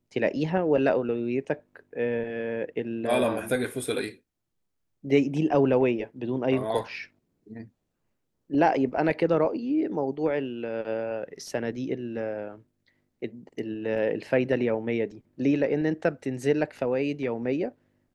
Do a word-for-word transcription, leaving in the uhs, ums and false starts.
تلاقيها، ولا أولويتك آه ال اه، لو محتاج الفلوس الاقيه. دي, دي الأولوية بدون أي اه. نقاش؟ مم. لا، يبقى أنا كده رأيي موضوع ال- الصناديق ال- ال- الفايدة اليومية دي. ليه؟ لأن أنت بتنزل لك فوائد يومية